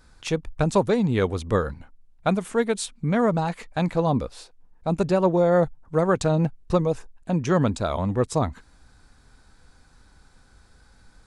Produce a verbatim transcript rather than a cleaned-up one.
ship Pennsylvania was burned, and the frigates Merrimac and Columbus, and the Delaware, Raritan, Plymouth, and Germantown were sunk.